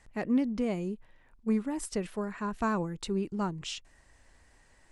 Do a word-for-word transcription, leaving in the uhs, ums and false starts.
At midday, we rested for a half hour to eat lunch.